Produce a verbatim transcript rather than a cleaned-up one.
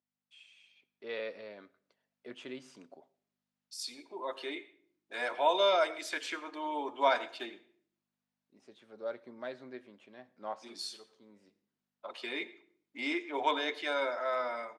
É, é, eu tirei cinco. Cinco, ok. É, rola a iniciativa do, do Arik aí. Iniciativa do Arik, mais um D vinte, né? Nossa, isso. Ele tirou quinze. Ok. E eu rolei aqui a, a,